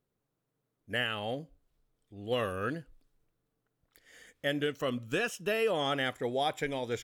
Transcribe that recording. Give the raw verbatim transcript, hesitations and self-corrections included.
Now, learn. And from this day on, after watching all this